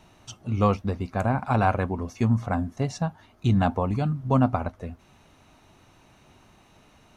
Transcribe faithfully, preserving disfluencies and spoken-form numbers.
los dedicará a la Revolución francesa y Napoleón Bonaparte.